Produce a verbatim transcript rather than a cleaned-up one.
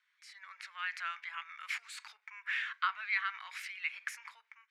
und so weiter. Wir haben Fußgruppen, aber wir haben auch viele Hexengruppen.